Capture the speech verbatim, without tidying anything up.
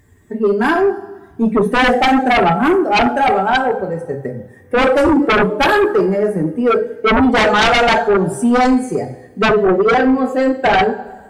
marginado y que ustedes están trabajando, han trabajado por este tema. Creo que es importante en ese sentido, es un llamado a la conciencia del gobierno central